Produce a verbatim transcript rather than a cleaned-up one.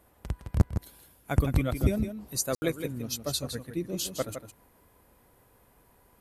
A continuación, establecen los pasos requeridos para